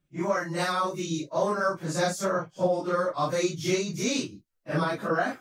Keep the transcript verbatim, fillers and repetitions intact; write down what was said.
You are now the owner, possessor, holder of a J D. Am I correct?